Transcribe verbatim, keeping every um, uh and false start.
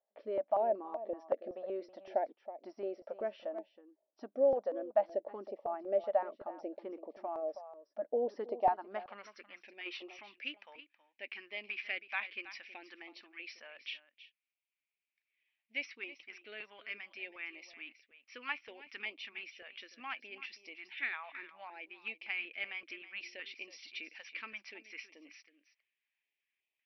clear biomarkers that can be used to track disease progression, to broaden and better quantify measured outcomes in clinical trials, but also to gather mechanistic information from people that can then be fed back into fundamental research. This week is Global M N D Awareness Week, so I thought dementia researchers might be interested in how and why the U K M N D Research Institute has come into existence.